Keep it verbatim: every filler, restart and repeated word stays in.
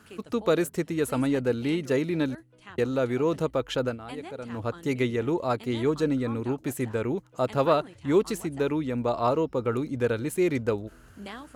ತುರ್ತು ಪರಿಸ್ಥಿತಿಯ ಸಮಯದಲ್ಲಿ ಜೈಲಿನಲ್ಲಿ ಎಲ್ಲ ವಿರೋಧ ಪಕ್ಷದ ನಾಯಕರನ್ನು ಹತ್ಯೆಗೈಯಲು ಆಕೆ ಯೋಜನೆಯನ್ನು ರೂಪಿಸಿದ್ದರು ಅಥವಾ ಯೋಚಿಸಿದ್ದರು ಎಂಬ ಆರೋಪಗಳು ಇದರಲ್ಲಿ ಸೇರಿದ್ದವು.